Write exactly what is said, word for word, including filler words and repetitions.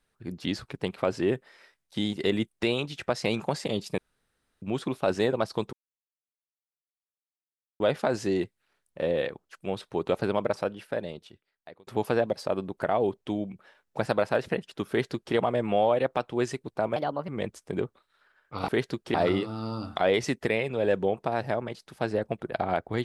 disso que tem que fazer, que ele tende, tipo assim, é inconsciente, né? O músculo fazendo, mas quando tu vai fazer, é, tipo, vamos supor, tu vai fazer uma abraçada diferente. Aí quando tu for fazer a abraçada do crawl, tu, com essa abraçada diferente que tu fez, tu cria uma memória pra tu executar melhor o movimento, entendeu? Tu Ah, fez, tu cria. Aí, ah, aí esse treino, ele é bom pra realmente tu fazer a, compre- a correção